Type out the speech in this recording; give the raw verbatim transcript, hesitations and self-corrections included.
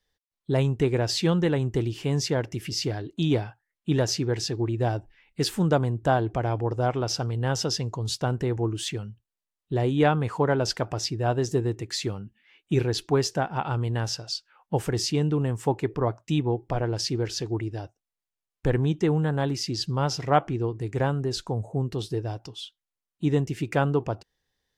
La integración de la inteligencia artificial, I A, y la ciberseguridad es fundamental para abordar las amenazas en constante evolución. La I A mejora las capacidades de detección y respuesta a amenazas, ofreciendo un enfoque proactivo para la ciberseguridad. Permite un análisis más rápido de grandes conjuntos de datos, identificando patrones